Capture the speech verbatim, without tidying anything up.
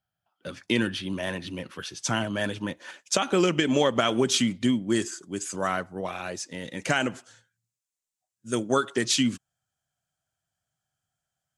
of energy management versus time management. Talk a little bit more about what you do with, with ThriveWise and, and kind of the work that you've